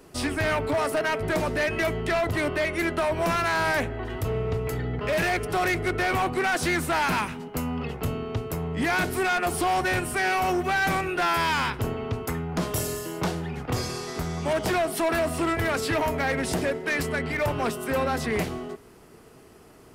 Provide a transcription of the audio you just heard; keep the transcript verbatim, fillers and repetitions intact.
自然を壊さなくても電力供給できると思わない。エレクトリックデモクラシーさ。奴らの送電線を奪うんだ。もちろんそれをするには資本がいるし、徹底した議論も必要だし、